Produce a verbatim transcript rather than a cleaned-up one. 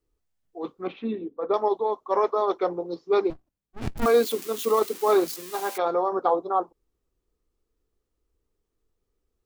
وتمشيه. فده موضوع القرار ده كان بالنسبه لي كويس، وفي نفس الوقت كويس ان احنا كاهلاويه متعودين على